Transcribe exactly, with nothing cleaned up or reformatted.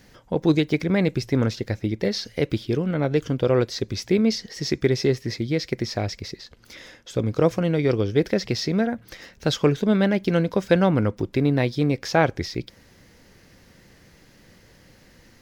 όπου διακεκριμένοι επιστήμονες και καθηγητές επιχειρούν να αναδείξουν το ρόλο της επιστήμης στις υπηρεσίες της υγείας και της άσκησης. Στο μικρόφωνο είναι ο Γιώργος Βίτκας και σήμερα θα ασχοληθούμε με ένα κοινωνικό φαινόμενο που τείνει να γίνει εξάρτηση